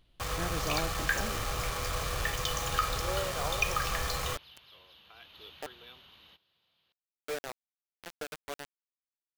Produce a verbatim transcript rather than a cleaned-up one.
That is all I can say.